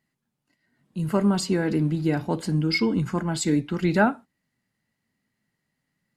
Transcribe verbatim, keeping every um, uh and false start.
Informazioaren bila jotzen duzu informazio iturrira?